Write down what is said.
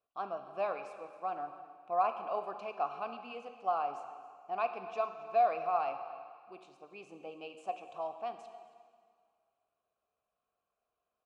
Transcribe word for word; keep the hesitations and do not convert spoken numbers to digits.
I'm a very swift runner, for I can overtake a honeybee as it flies, and I can jump very high, which is the reason they made such a tall fence.